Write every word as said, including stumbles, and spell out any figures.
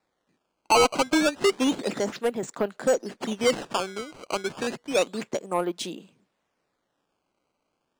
Our comprehensive risk assessment has concurred with previous findings on the safety of this technology.